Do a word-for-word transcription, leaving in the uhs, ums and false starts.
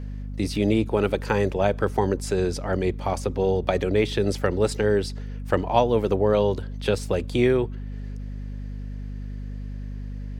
These unique, one-of-a-kind live performances are made possible by donations from listeners from all over the world, just like you.